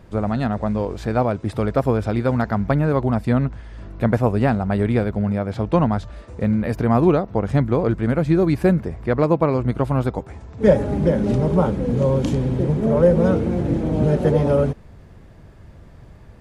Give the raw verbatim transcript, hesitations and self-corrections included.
de la mañana, cuando se daba el pistoletazo de salida a una campaña de vacunación que ha empezado ya en la mayoría de comunidades autónomas. En Extremadura, por ejemplo, el primero ha sido Vicente, que ha hablado para los micrófonos de COPE. Bien, bien, normal, no, sin ningún problema, no he tenido...